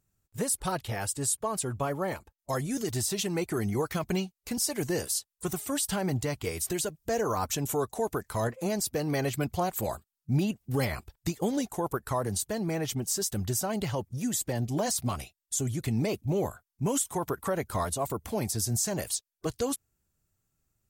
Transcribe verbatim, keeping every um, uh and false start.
This podcast is sponsored by Ramp. Are you the decision maker in your company? Consider this. For the first time in decades, there's a better option for a corporate card and spend management platform. Meet Ramp, the only corporate card and spend management system designed to help you spend less money so you can make more. Most corporate credit cards offer points as incentives, but those